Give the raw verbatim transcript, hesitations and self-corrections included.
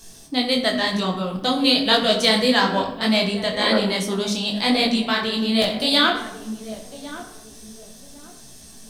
နှစ်နှစ်သက်တမ်းကျော်ပြောသုံးနှစ်လောက်တော့ကြံသေးတာပေါ့ N L D သက်တမ်းအနေနဲ့ဆိုလို့ရှိရင် N L D ပါတီအနေနဲ့ကရား